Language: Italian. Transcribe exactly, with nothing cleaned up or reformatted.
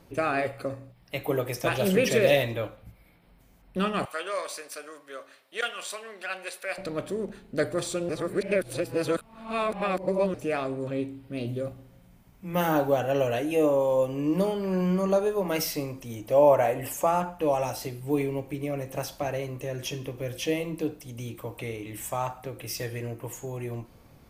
Ecco. È quello che sta Ma già invece... succedendo. No, no, quello senza dubbio. Io non sono un grande esperto, ma tu da questo come ti auguri meglio? Ma guarda, allora io non, non l'avevo mai sentito. Ora il fatto, allora, se vuoi un'opinione trasparente al cento per cento, ti dico che il fatto che sia venuto fuori un